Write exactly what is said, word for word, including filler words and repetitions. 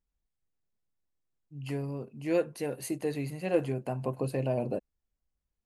Yo, yo, yo, si te soy sincero, yo tampoco sé la verdad.